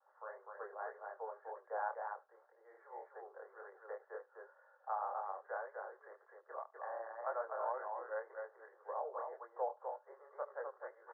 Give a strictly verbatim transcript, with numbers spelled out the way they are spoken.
free, free labour, full gas, the, the usual thing that's really affected uh, Australia in particular. And I don't know if you're very interested as well, when you've got, got in some cases where you